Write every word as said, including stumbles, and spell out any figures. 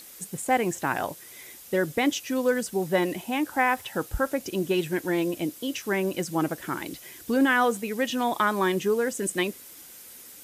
is the setting style. Their bench jewelers will then handcraft her perfect engagement ring, and each ring is one of a kind. Blue Nile is the original online jeweler since nineteen